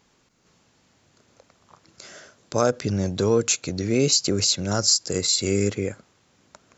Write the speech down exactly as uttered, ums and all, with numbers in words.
папины дочки двести восемнадцатая серия